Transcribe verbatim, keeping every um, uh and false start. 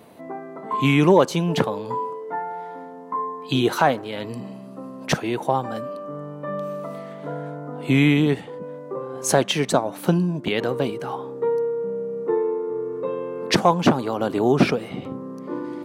雨落京城，乙亥年垂花门。雨在制造分别的味道，窗上有了流水，